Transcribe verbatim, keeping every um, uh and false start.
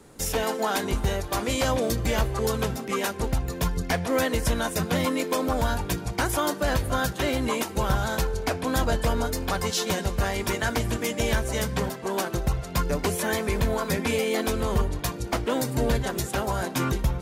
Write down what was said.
Someone is there for me, I won't be a poor, no be a cook. I pray it soon as a penny for more. And some people training for a puna betoma, what is she and a pie? Been a bit to be the answer pro. The good time we move, maybe I don't know. I don't fool with them, so I did it.